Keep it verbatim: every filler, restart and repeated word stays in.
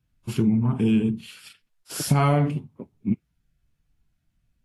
ce moment et ça,